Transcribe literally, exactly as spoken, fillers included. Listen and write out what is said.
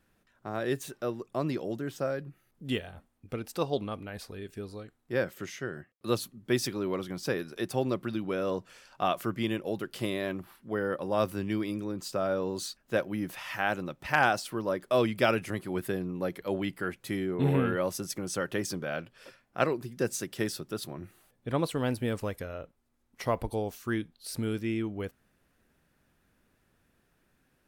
Uh, it's a, on the older side. Yeah, but it's still holding up nicely, it feels like. Yeah, for sure. That's basically what I was going to say. It's, it's holding up really well uh, for being an older can, where a lot of the New England styles that we've had in the past were like, oh, you got to drink it within like a week or two, mm-hmm. or else it's going to start tasting bad. I don't think that's the case with this one. It almost reminds me of like a tropical fruit smoothie with